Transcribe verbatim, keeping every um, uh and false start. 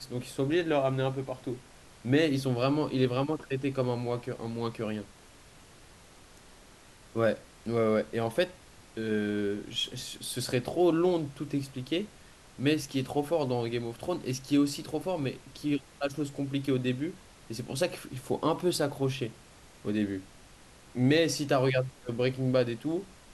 Donc ils sont obligés de le ramener un peu partout. Mais ils sont vraiment, il est vraiment traité comme un moins que, un moins que rien. Ouais, ouais, ouais. Et en fait, euh, je- je- ce serait trop long de tout expliquer. Mais ce qui est trop fort dans Game of Thrones, et ce qui est aussi trop fort, mais qui rend la chose compliquée au début, et c'est pour ça qu'il faut il faut un peu s'accrocher au début. Mais si tu as regardé Breaking Bad et tout,